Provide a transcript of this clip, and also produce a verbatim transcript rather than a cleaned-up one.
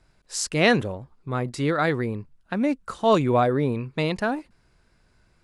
Scandal? My dear Irene. I may call you Irene, mayn't I?